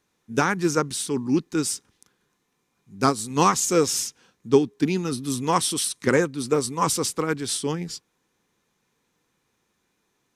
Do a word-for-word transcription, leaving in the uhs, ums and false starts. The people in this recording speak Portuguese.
verdades absolutas das nossas doutrinas, dos nossos credos, das nossas tradições.